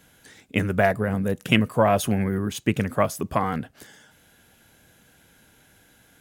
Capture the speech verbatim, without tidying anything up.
in the background that came across when we were speaking across the pond.